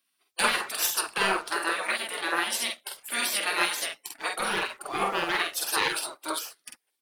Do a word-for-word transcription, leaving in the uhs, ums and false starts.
Toetus saab taotleda juriidiline isik, füüsiline isik või kohaliku omavalitsuse asutus.